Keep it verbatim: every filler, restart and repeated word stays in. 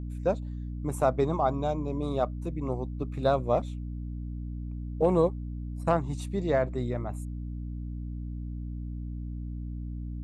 tarifler. Mesela benim anneannemin yaptığı bir nohutlu pilav var. Onu sen hiçbir yerde yiyemezsin.